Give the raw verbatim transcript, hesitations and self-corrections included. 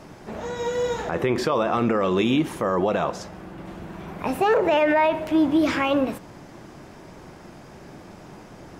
I think so, like under a leaf or what else? I think they might be behind us.